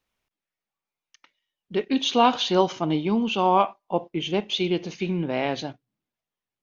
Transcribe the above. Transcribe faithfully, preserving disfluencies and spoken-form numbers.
De útslach sil fan 'e jûns ôf op ús webside te finen wêze.